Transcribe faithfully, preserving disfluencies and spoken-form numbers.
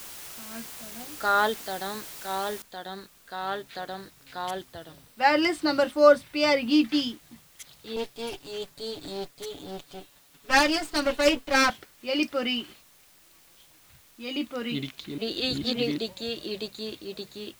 கால் தடம் கால் தடம் கால் தடம் கால் தடம். Word list number four. Spear. Et. Et et et et. Word list number five. Trap. Elipori. Elipori. Idiki idiki idiki idiki.